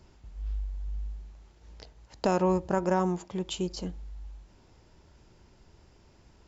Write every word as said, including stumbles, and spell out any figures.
вторую программу включите